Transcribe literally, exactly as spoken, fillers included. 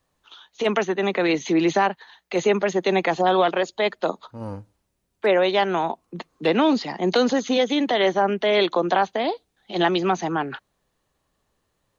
siempre se tiene que visibilizar, que siempre se tiene que hacer algo al respecto, mm. pero ella no denuncia. Entonces sí es interesante el contraste en la misma semana.